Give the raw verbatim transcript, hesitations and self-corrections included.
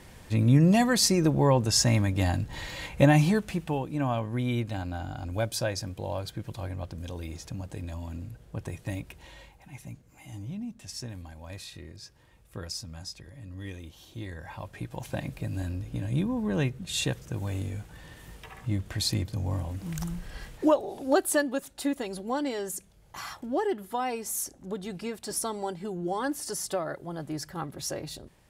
You never see the world the same again. And I hear people, you know, I'll read on, uh, on websites and blogs, people talking about the Middle East and what they know and what they think. And I think, man, you need to sit in my wife's shoes for a semester and really hear how people think. And then, you know, you will really shift the way you, you perceive the world. Mm-hmm. Well, let's end with two things. One is, what advice would you give to someone who wants to start one of these conversations?